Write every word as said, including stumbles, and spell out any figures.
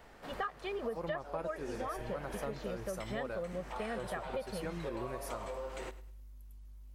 Forma parte de la Semana Santa de Zamora, con su procesión del Lunes Santo.